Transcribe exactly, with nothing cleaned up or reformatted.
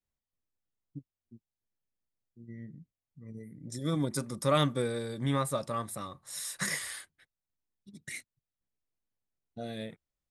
うん、自分もちょっとトランプ見ますわ、トランプさん。はい。